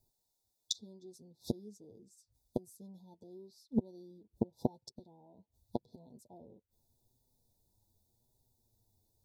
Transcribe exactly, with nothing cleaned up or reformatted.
changes in phases and seeing how those really reflect in our appearance, our